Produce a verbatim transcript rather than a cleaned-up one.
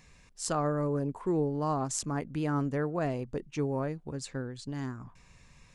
Sorrow and cruel loss might be on their way, but joy was hers now.